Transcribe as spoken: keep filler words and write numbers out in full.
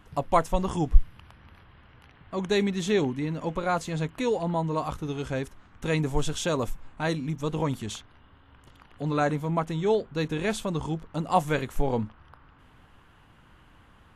apart van de groep. Ook Demi de Zeeuw, die een operatie aan zijn keelamandelen achter de rug heeft, trainde voor zichzelf. Hij liep wat rondjes. Onder leiding van Martin Jol deed de rest van de groep een afwerkvorm.